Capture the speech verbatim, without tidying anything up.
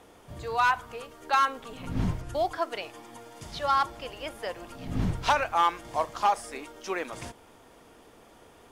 जो आपके काम की है, वो खबरें जो आपके लिए जरूरी है, हर आम और खास से जुड़े मसले।